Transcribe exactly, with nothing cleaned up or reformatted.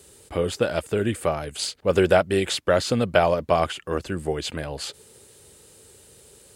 Oppose the F thirty-fives, whether that be expressed in the ballot box or through voicemails.